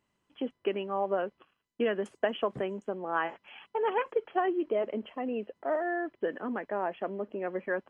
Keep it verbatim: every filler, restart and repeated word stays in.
just getting all the, you know, the special things in life. And I have to tell you, Deb, in Chinese herbs, and oh my gosh, I'm looking over here at